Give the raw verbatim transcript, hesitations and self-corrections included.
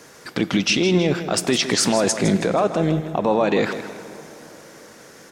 приключениях, о стычках с малайскими пиратами, об авариях